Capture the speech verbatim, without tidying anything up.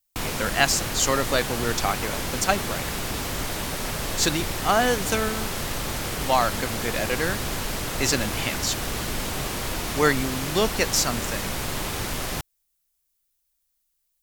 Their essence, sort of like what we were talking about with the typewriter. So the other mark of a good editor is an enhancer, where you look at something